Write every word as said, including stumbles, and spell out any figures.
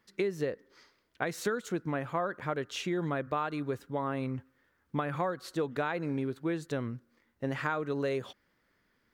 is it? I search with my heart how to cheer my body with wine, my heart still guiding me with wisdom and how to lay